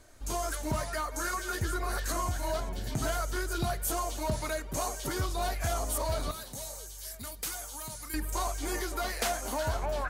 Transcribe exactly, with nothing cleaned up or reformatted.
Boys, boy, got real niggas in my convoy. Now busy like tomboy, but they pop pills like Altoids. Like, no black rob, but these fuck niggas, they act hard.